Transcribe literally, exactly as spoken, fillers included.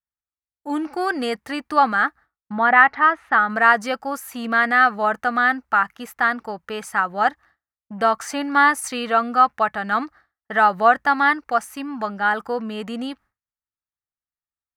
उनको नेतृत्वमा, मराठा साम्राज्यको सिमाना वर्तमान पाकिस्तानको पेसावर, दक्षिणमा श्रीरङ्गपट्टनम र वर्तमान पश्चिम बङ्गालको मेदिनीपट्टमसम्म विस्तार भयो।